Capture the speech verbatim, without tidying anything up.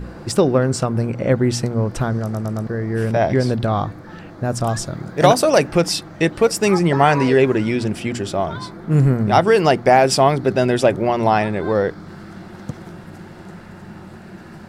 You still learn something every single time you're on the number. You're in, you're in the D A W. That's awesome. It and also like puts it puts things in your mind that you're able to use in future songs. Mm-hmm. You know, I've written like bad songs, but then there's like one line in it where